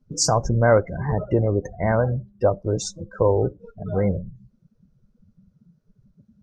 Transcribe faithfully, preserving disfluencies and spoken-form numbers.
South America had dinner with Aaron, Douglas, Nicole, and Raymond.